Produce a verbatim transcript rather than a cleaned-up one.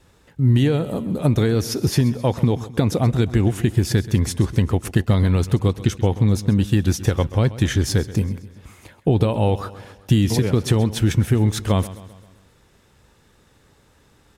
Mir, Andreas, sind auch noch ganz andere berufliche Settings durch den Kopf gegangen, als du gerade gesprochen hast, nämlich jedes therapeutische Setting. Oder auch die Situation oh ja. zwischen Führungskraft